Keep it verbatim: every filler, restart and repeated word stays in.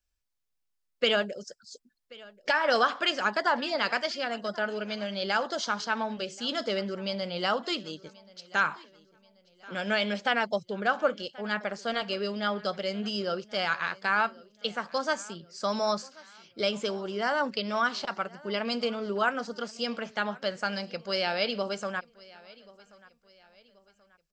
Pero, no, s- s- claro, vas preso. Acá también, acá te llegan a encontrar durmiendo en el auto, ya llama un vecino, te ven durmiendo en el auto y te, te- ya está. No, no, no están acostumbrados porque una persona que ve un auto prendido, viste, A- acá esas cosas sí, somos la inseguridad, aunque no haya particularmente en un lugar, nosotros siempre estamos pensando en que puede haber y vos ves a una